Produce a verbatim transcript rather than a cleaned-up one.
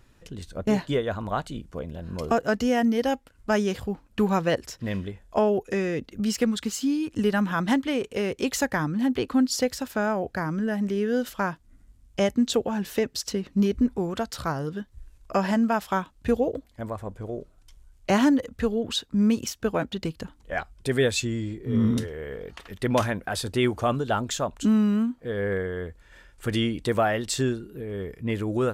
Og det ja. giver jeg ham ret i på en eller anden måde. Og, og det er netop Vallejo, du har valgt. Nemlig. Og øh, vi skal måske sige lidt om ham. Han blev øh, ikke så gammel. Han blev kun seksogfyrre år gammel, og han levede fra atten tooghalvfems til nitten otteogtredive. Og han var fra Peru. Han var fra Peru. Er han Perus mest berømte digter? Ja, det vil jeg sige. Mm. Øh, det må han. Altså, det er jo kommet langsomt. Mm. Øh, fordi det var altid øh, Neruda,